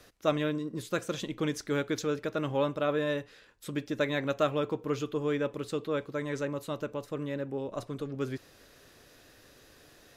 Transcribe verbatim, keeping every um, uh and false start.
tam měl něco tak strašně ikonického, jako je třeba teďka ten Holland právě, co by tě tak nějak natáhlo jako proč do toho jít a proč se o to jako tak nějak zajímat, co na té platformě je, nebo aspoň to vůbec